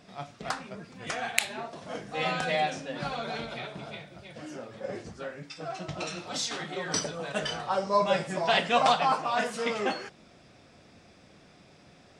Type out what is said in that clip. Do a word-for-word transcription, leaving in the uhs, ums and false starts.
Yeah. Fantastic. No, no, you can't. You can't. You can't. Sorry. Wish you were here. I love that song. I know. I really.